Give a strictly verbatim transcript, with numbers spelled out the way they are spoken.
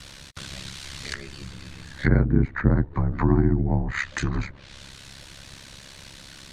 Add this track by Brian Walsh to the